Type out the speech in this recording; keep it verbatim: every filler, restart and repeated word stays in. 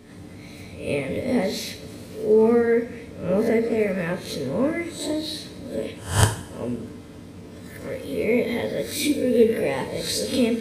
And it has four multiplayer maps and more, it says. Um, right here, it has like super good graphics. The campaign